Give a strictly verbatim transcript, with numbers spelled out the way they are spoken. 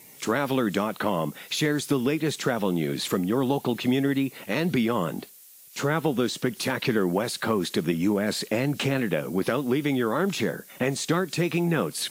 Traveler dot com shares the latest travel news from your local community and beyond. Travel the spectacular west coast of the U S and Canada without leaving your armchair and start taking notes